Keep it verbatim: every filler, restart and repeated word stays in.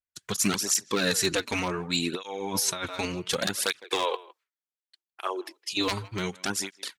pues no sé si puede decirla como ruidosa, con mucho efecto auditivo, me gusta así.